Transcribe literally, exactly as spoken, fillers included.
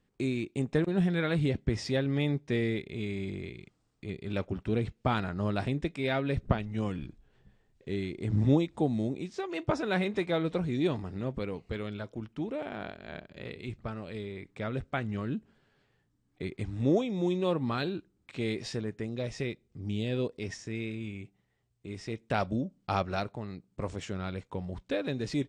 eh, en términos generales y especialmente eh, en la cultura hispana, ¿no? La gente que habla español eh, es muy común, y también pasa en la gente que habla otros idiomas, ¿no? Pero, pero en la cultura eh, hispano eh, que habla español eh, es muy, muy normal que se le tenga ese miedo, ese, ese tabú a hablar con profesionales como usted, en decir,